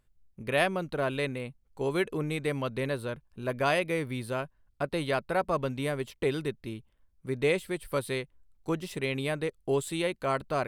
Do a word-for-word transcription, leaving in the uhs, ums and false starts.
ਗ੍ਰਹਿ ਮੰਤਰਾਲੇ ਨੇ ਕੋਵਿਡ ਉੱਨੀ ਦੇ ਮੱਦੇਨਜ਼ਰ ਲਗਾਏ ਗਏ ਵੀਜ਼ਾ ਅਤੇ ਯਾਤਰਾ ਪਾਬੰਦੀਆਂ ਵਿੱਚ ਢਿੱਲ ਦਿੱਤੀ, ਵਿਦੇਸ਼ ਵਿੱਚ ਫਸੇ ਕੁਝ ਸ਼੍ਰੇਣੀਆਂ ਦੇ ਓਸੀਆਈ ਕਾਰਡ ਧਾਰਕਾਂ